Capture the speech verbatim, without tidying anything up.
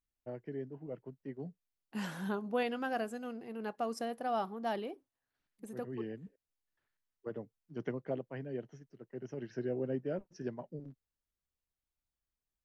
Estaba queriendo jugar contigo. Bueno, me agarras en un, en una pausa de trabajo, dale. ¿Qué se te Bueno, ocurre? bien. Bueno, yo tengo acá la página abierta. Si tú la quieres abrir, sería buena idea. Se llama un.